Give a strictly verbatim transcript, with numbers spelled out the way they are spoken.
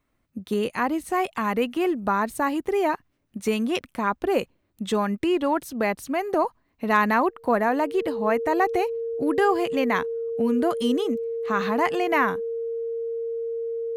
ᱜᱮᱼᱟᱨᱮ ᱥᱟᱭ ᱟᱨᱮ ᱜᱮᱞ ᱵᱟᱨ ᱥᱟᱹᱦᱤᱛ ᱨᱮᱭᱟᱜ ᱡᱮᱜᱮᱫ ᱠᱟᱯ ᱨᱮ ᱡᱚᱱᱴᱤ ᱨᱳᱰᱥ ᱵᱮᱴᱥᱢᱮᱱ ᱫᱚ ᱨᱟᱱᱼᱟᱣᱩᱴ ᱠᱚᱨᱟᱣ ᱞᱟᱹᱜᱤᱫ ᱦᱚᱭ ᱛᱟᱞᱟᱛᱮ ᱩᱰᱟᱹᱣ ᱦᱮᱡ ᱞᱮᱱᱟ ᱩᱱᱫᱚ ᱤᱧᱤᱧ ᱦᱟᱦᱟᱲᱟᱜ ᱞᱮᱱᱟ ᱾